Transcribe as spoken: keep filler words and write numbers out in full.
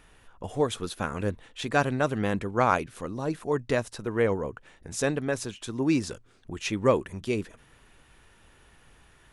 A horse was found, and she got another man to ride for life or death to the railroad and send a message to Louisa, which she wrote and gave him.